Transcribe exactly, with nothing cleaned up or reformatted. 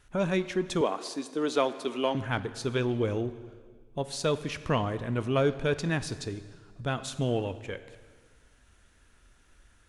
Her hatred to us is the result of long habits of ill will, of selfish pride, and of low pertinacity about small objects.